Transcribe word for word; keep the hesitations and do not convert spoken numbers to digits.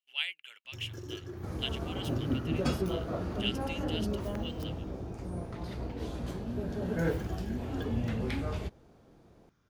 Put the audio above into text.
White घडपाक शकता ताचे परस म्हाका तरी दिसता जास्तीत जास्त फन जावप.